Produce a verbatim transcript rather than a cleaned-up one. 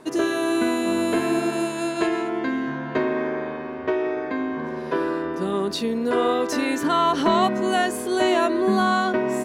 Don't you notice how hopelessly I'm lost?